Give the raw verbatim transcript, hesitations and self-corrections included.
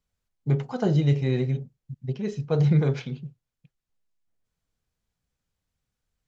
Mais pourquoi t'as dit les clés? Les clés, les clés, c'est pas des meubles.